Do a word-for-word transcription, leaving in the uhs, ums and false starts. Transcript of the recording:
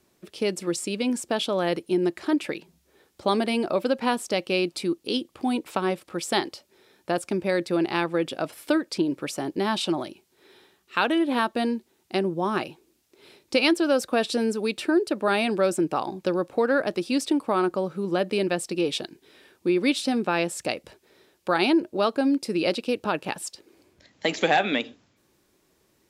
of kids receiving special ed in the country, plummeting over the past decade to eight point five percent. That's compared to an average of thirteen percent nationally. How did it happen, and why? To answer those questions, we turn to Brian Rosenthal, the reporter at the Houston Chronicle who led the investigation. We reached him via Skype. Brian, welcome to the Educate podcast. Thanks for having me.